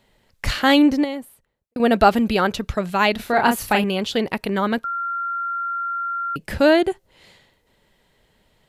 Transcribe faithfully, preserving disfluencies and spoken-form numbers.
kindness. We went above and beyond to provide for, for us financially and economically we could.